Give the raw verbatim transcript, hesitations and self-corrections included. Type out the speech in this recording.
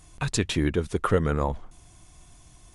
Attitude of the criminal.